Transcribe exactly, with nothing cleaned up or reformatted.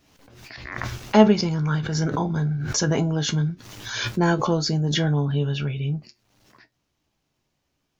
Every day in life is an omen, said the Englishman, now closing the journal he was reading.